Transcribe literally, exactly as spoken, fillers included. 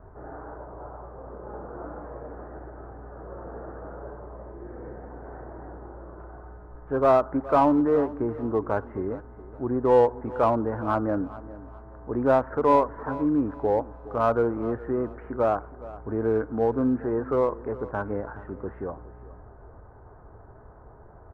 제가 빛 가운데 계신 것 같이 우리도 빛 가운데 행하면 우리가 서로 사귐이 있고 그 아들 예수의 피가 우리를 모든 죄에서 깨끗하게 하실 것이요